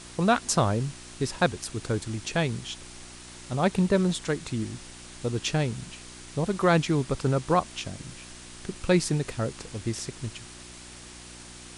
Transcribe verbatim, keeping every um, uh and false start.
From that time, his habits were totally changed, and I can demonstrate to you that a change, not a gradual but an abrupt change, took place in the character of his signature.